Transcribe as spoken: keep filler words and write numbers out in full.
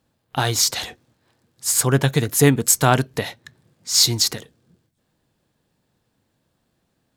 愛してる。それだけで全部伝わるって信じてる。